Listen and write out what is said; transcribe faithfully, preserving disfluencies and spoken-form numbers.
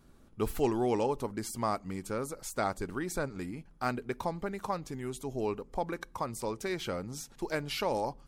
The full rollout of the smart meters started recently, and the company continues to hold public consultations to ensure